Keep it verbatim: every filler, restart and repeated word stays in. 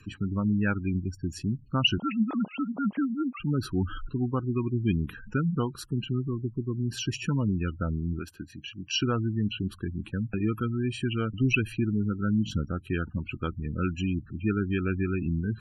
Mieliśmy dwa miliardy inwestycji naszych, zarządzanych przez przemysłu. To był bardzo dobry wynik. Ten rok skończymy prawdopodobnie z sześcioma miliardami inwestycji, czyli trzy razy większym wskaźnikiem. I okazuje się, że duże firmy zagraniczne, takie jak na przykład nie wiem, L G, wiele, wiele, wiele innych,